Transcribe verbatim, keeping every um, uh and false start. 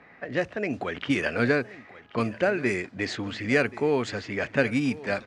Ya están en cualquiera, ¿no? Ya con tal de, de subsidiar cosas y gastar guita.